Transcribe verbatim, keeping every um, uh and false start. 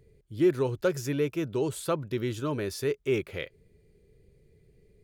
یہ روہتک ضلع کے دو سب ڈویژنوں میں سے ایک ہے۔